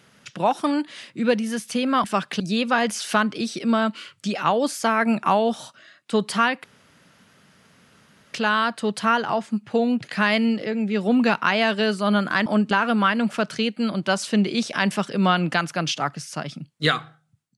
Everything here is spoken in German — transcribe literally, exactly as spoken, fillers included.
gesprochen über dieses Thema. Einfach jeweils fand ich immer die Aussagen auch total klar, total auf den Punkt, kein irgendwie Rumgeeiere, sondern eine und klare Meinung vertreten. Und das finde ich einfach immer ein ganz, ganz starkes Zeichen. Ja,